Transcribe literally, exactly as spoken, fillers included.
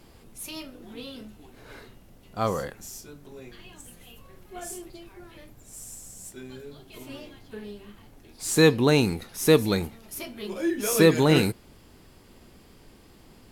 Sibling. All right. Sibling. Sibling. Sibling. Sibling. Sibling. Sibling.